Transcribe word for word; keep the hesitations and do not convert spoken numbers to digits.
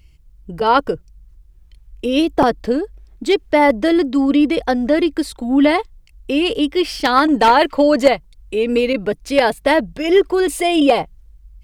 गाह्कः "एह् तत्थ जे पैदल दूरी दे अंदर इक स्कूल ऐ, एह् इक शानदार खोज ऐ। एह् मेरे बच्चे आस्तै बिलकुल स्हेई ऐ।"